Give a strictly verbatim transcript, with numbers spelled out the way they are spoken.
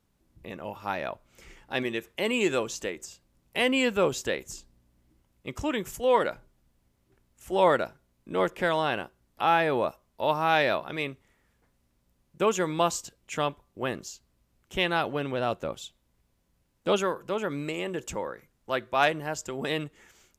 and Ohio. I mean, if any of those states, any of those states, including Florida, Florida, North Carolina, Iowa, Ohio, I mean, those are must-Trump wins. Cannot win without those. Those are those are mandatory. Like Biden has to win